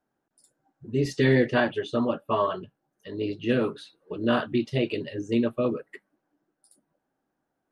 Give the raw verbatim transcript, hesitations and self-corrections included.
These stereotypes are somewhat fond, and these jokes would not be taken as xenophobic.